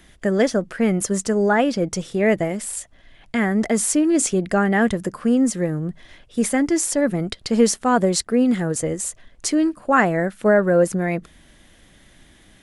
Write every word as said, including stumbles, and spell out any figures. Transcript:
The little prince was delighted to hear this, and as soon as he had gone out of the queen's room, he sent a servant to his father's greenhouses to inquire for a rosemary